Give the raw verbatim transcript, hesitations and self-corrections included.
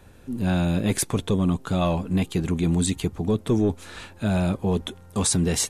eksportovano kao neke druge muzike, pogotovo od osamdesetih